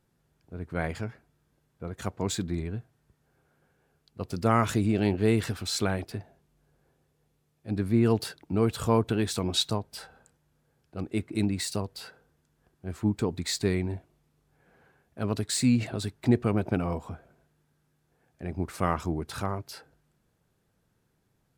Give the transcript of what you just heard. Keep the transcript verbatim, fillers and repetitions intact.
dat ik weiger, dat ik ga procederen, dat de dagen hier in regen verslijten en de wereld nooit groter is dan een stad, dan ik in die stad, mijn voeten op die stenen en wat ik zie als ik knipper met mijn ogen. En ik moet vragen hoe het gaat.